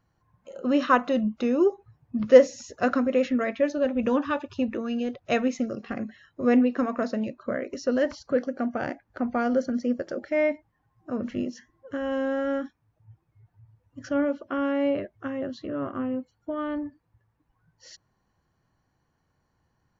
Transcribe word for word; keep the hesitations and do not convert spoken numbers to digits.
we had to do this uh, computation right here so that we don't have to keep doing it every single time when we come across a new query. So let's quickly compile compile this and see if it's okay. Oh geez. Uh, X R of I, I of zero, I of one.